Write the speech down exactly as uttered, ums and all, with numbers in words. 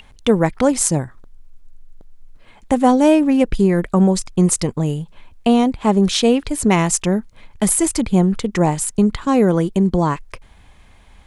"Directly, sir." The valet reappeared almost instantly, and, having shaved his master, assisted him to dress entirely in black.